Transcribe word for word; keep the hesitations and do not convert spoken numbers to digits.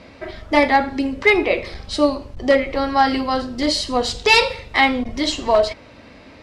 that are being printed. So the return value was, this was ten and this was